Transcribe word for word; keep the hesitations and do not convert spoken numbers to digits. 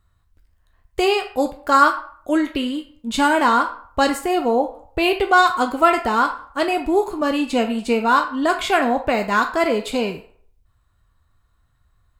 તે ઉબકા, ઉલટી, ઝાડા, પરસેવો, પેટમાં અગવડતા અને ભૂખમરી જવી જેવા લક્ષણો પેદા કરે છે.